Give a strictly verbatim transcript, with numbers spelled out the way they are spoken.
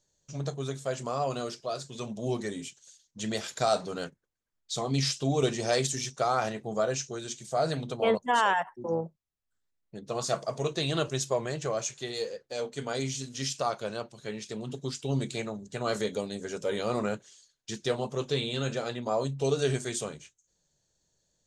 muita coisa que faz mal, né? Os clássicos hambúrgueres de mercado, né? São uma mistura de restos de carne com várias coisas que fazem muito mal na nossa saúde. Exato. Então, assim, a, a proteína, principalmente, eu acho que é, é o que mais destaca, né? Porque a gente tem muito costume, quem não, quem não é vegano nem vegetariano, né? De ter uma proteína de animal em todas as refeições.